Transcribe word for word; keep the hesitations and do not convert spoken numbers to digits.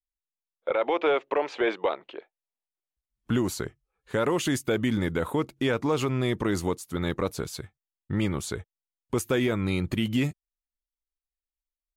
Работая в Промсвязьбанке. Плюсы. Хороший стабильный доход и отлаженные производственные процессы. Минусы. Постоянные интриги